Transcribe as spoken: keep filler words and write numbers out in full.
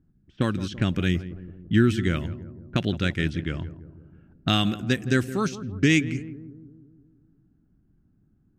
started this company years ago, a couple of decades ago. Um, th- their first big